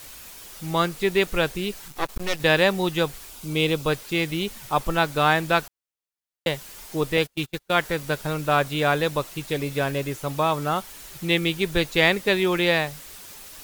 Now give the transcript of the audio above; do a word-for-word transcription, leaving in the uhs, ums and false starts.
मंच दे प्रति अपने डरै मूजब मेरे बच्चे दी अपना गायन दा कुतै किश घट्ट दखलअंदाजी आह्‌ले बक्खी चली जाने दी संभावना ने मिगी बेचैन करी ओड़ेआ ऐ।